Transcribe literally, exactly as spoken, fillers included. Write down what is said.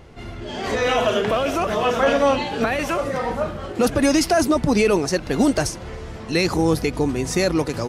¿Para eso? Los periodistas no pudieron hacer preguntas. Lejos de convencer lo que causó